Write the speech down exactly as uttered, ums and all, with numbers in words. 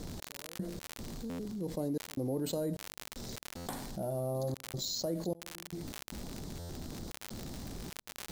You'll find this on the motor side. Um, Cyclone.